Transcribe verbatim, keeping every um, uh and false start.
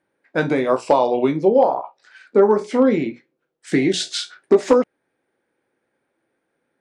and they are following the law. There were three feasts. The first